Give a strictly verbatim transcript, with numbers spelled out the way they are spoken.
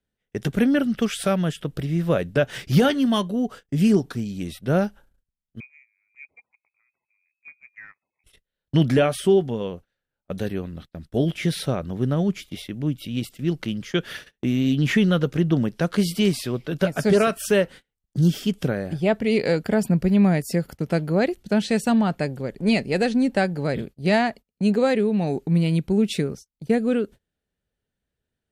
Это примерно то же самое, что прививать, да. Я не могу вилкой есть, да. Ну, для особо одаренных там полчаса, но вы научитесь и будете есть вилкой, и ничего, и ничего не надо придумать. Так и здесь. Вот эта Нет, операция нехитрая. Я прекрасно понимаю тех, кто так говорит, потому что я сама так говорю. Нет, я даже не так говорю. Я не говорю, мол, у меня не получилось. Я говорю,